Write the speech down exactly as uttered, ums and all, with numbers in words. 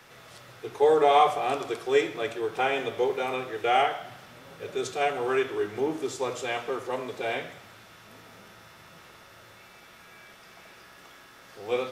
the cord off onto the cleat like you were tying the boat down at your dock. At this time we're ready to remove the sludge sampler from the tank. Let it